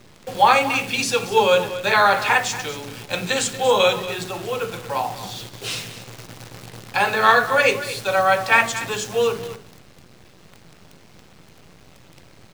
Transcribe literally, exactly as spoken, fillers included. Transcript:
windy piece of wood they are attached to, and this wood is the wood of the cross. And there are grapes that are attached to this wood.